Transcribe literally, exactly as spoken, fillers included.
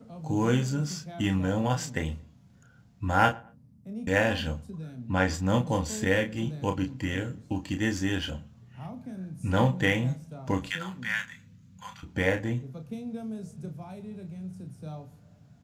coisas e não as têm. Desejam, mas não conseguem obter o que desejam. Não têm porque não pedem. Quando pedem,